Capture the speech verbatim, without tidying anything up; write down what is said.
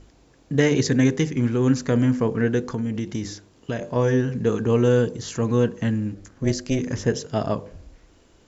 there is a negative influence coming from other commodities like oil. The dollar is stronger and risky assets are out